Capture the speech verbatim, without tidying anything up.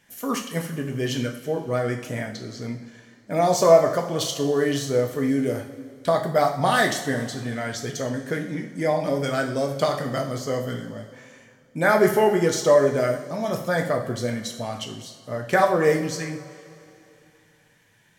first Infantry Division at Fort Riley, Kansas. And, and I also have a couple of stories uh, for you to talk about my experience in the United States Army, because you, you all know that I love talking about myself anyway. Now, before we get started, I, I want to thank our presenting sponsors. Uh, Cavalry Agency